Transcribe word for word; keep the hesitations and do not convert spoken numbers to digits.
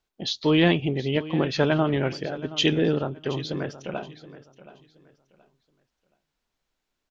Estudia Ingeniería Comercial en la Universidad de Chile durante un semestre al año.